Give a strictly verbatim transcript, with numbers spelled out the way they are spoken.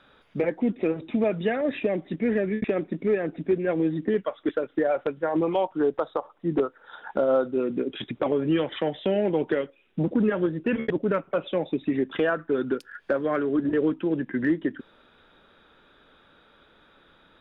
Bah écoute, tout va bien. Je suis un petit peu, j'avoue, je suis un petit peu, un petit peu de nervosité parce que ça fait, ça faisait un moment que je n'avais pas sorti de, euh, de, de que je n'étais pas revenu en chanson. Donc euh, beaucoup de nervosité, mais beaucoup d'impatience aussi. J'ai très hâte de, de, d'avoir le, les retours du public et tout.